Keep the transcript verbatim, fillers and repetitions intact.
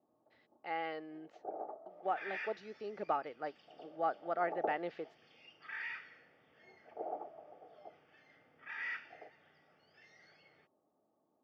And what like what do you think about it? Like what what are the benefits?